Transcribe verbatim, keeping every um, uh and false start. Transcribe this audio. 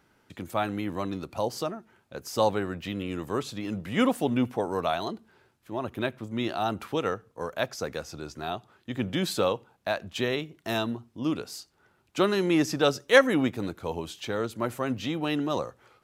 You can find me running the Pell Center at Salve Regina University in beautiful Newport, Rhode Island. If you want to connect with me on Twitter, or X I guess it is now, you can do so at J M Ludis. Joining me as he does every week in the co-host chair is my friend G. Wayne Miller,